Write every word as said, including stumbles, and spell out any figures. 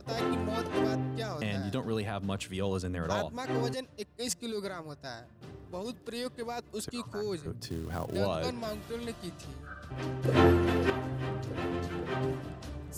होता है कि मौत के बाद क्या होता है। And you don't really have much violas in there at all. आत्मा का वजन इक्कीस किलोग्राम होता है। बहुत प्रयोग के बाद उसकी खोज डंकन मार्टेल ने की थी।